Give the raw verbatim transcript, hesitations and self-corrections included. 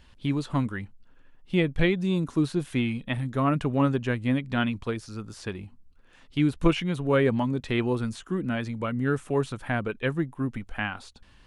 He was hungry. He had paid the inclusive fee and had gone into one of the gigantic dining places of the city. He was pushing his way among the tables and scrutinizing by mere force of habit every group he passed.